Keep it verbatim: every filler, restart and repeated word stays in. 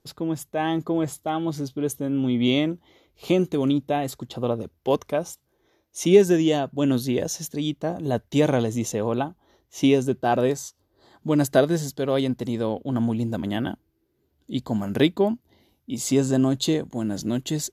¿Cómo están? ¿Cómo estamos? Espero estén muy bien. Gente bonita, escuchadora de podcast. Si es de día, buenos días, estrellita. La tierra les dice hola. Si es de tardes, buenas tardes. Espero hayan tenido una muy linda mañana y coman rico. Y si es de noche, buenas noches.